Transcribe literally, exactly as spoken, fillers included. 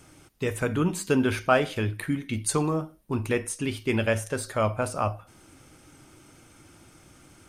Der verdunstende Speichel kühlt die Zunge und letztlich den Rest des Körpers ab.